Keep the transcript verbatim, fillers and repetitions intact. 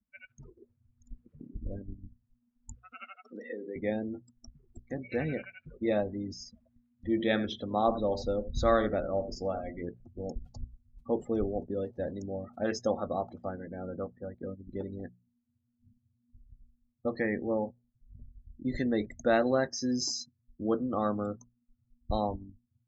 Then hit it again. God dang it. Yeah, these do damage to mobs also. Sorry about all this lag. It won't. Hopefully it won't be like that anymore. I just don't have Optifine right now and I don't feel like going and getting it. Okay, well, you can make battle axes, wooden armor, um,